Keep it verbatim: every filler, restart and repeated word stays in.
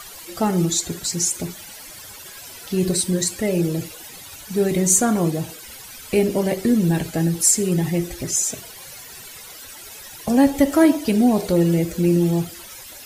kannustuksesta. Kiitos myös teille, joiden sanoja en ole ymmärtänyt siinä hetkessä. Olette kaikki muotoilleet minua